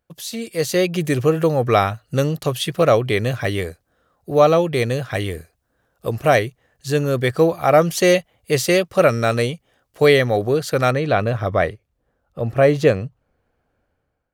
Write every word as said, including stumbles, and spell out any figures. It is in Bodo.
थबसि एसे गिदिरफोर दङब्ला नों थबसिफोराव देनो हायो उवालआव देनो हायो ओमफ्राय जोङो बेखौ आरामसे एसे फोराननानै भयेमावबो सोनानै लानो हाबाय ओमफ्राय जों